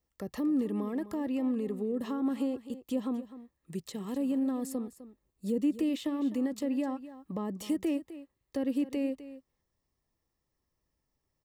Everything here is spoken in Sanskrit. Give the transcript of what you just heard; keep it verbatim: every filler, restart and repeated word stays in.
कथं निर्माणकार्यं निर्वोढामहे इत्यहं विचारयन् आसम्। यदि तेषां दिनचर्या बाध्यते तर्हि ते